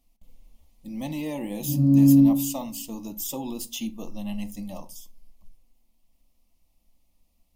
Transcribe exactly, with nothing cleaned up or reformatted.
In many areas, there's enough sun so that solar's cheaper than anything else.